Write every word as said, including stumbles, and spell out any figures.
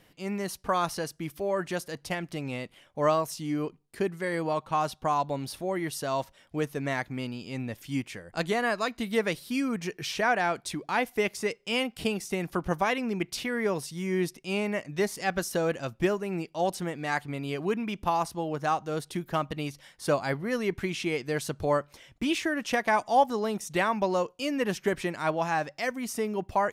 in this process before just attempting it, or else you could very well cause problems for yourself with the Mac Mini in the future. Again, I'd like to give a huge shout out to iFixit and Kingston for providing the materials used in this episode of building the ultimate Mac Mini. It wouldn't be possible without those two companies, so I really appreciate their support. Be sure to check out all the links down below in the description. I will have every single part